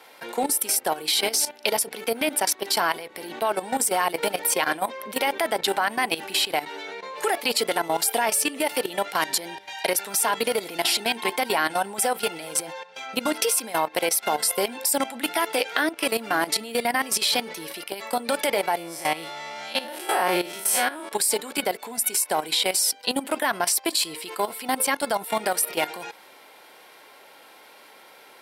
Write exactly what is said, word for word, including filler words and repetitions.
Kunsthistorisches è la soprintendenza speciale per il polo museale veneziano diretta da Giovanna Nepi-Scirè. Curatrice della mostra è Silvia Ferino Paggen, responsabile del Rinascimento italiano al Museo Viennese. Di moltissime opere esposte sono pubblicate anche le immagini delle analisi scientifiche condotte dai vari musei, posseduti dal Kunsthistorisches in un programma specifico finanziato da un fondo austriaco.